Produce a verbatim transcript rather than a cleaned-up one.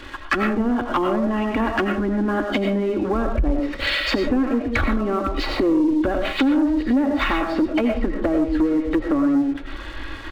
Anger, our own anger, anger in the, in the workplace. So that is coming up soon. But first, let's have some Ace of Base with The Sign.